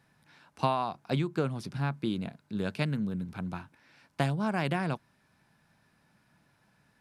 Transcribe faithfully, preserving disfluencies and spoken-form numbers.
พออายุเกินหกสิบห้าปีเนี่ยเหลือแค่ หนึ่งหมื่นหนึ่งพัน บาทแต่ว่ารายได้เรา